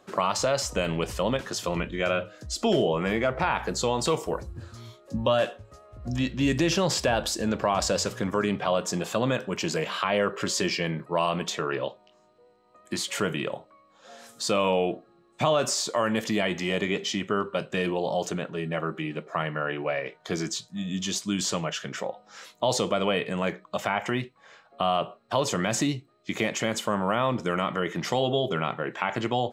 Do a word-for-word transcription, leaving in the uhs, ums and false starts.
process than with filament, because filament you gotta spool and then you gotta pack and so on and so forth. But the, the additional steps in the process of converting pellets into filament, which is a higher precision raw material, is trivial. So pellets are a nifty idea to get cheaper, but they will ultimately never be the primary way, because it's you just lose so much control. Also, by the way, in like a factory, uh, pellets are messy. You can't transfer them around. They're not very controllable. They're not very packageable.